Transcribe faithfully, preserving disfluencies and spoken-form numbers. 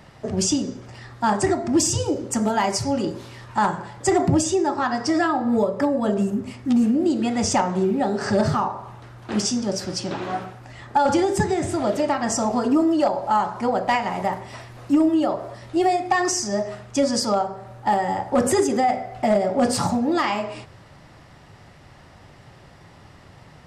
不幸啊，这个不幸怎么来处理啊？这个不幸的话呢，就让我跟我邻邻里面的小邻人和好，不幸就出去了。呃，我觉得这个是我最大的收获，拥有啊，给我带来的拥有。因为当时就是说，呃，我自己的呃，我从来。